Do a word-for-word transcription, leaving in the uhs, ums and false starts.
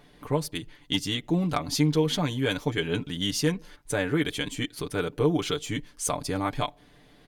Crosby 以及工党新州上议院候选人李义先在瑞的选区所在的 Burwood 社区扫街拉票。